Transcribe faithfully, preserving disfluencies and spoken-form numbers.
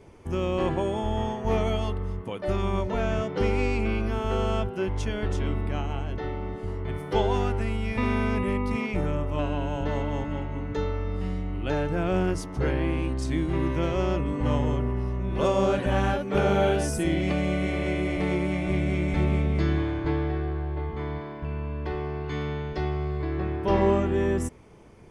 The whole world for the well-being of the Church of God and for the unity of all. Let us pray to the Lord. Lord, have mercy. For this